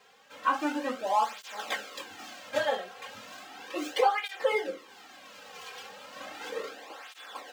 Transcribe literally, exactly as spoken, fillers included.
After the box. It's covered in cream.